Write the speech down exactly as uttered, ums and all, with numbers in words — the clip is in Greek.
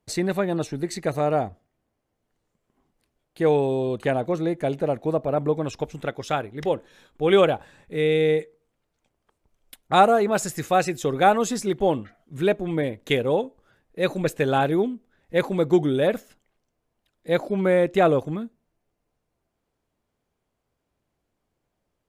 σύννεφα για να σου δείξει καθαρά. Και ο Τιανακός λέει καλύτερα αρκούδα παρά μπλόκο να σου κόψουν τρακοσάρι. Λοιπόν, πολύ ωραία. Ε, άρα είμαστε στη φάση της οργάνωσης. Λοιπόν, βλέπουμε καιρό, έχουμε Stellarium, έχουμε Google Earth, έχουμε... Τι άλλο έχουμε?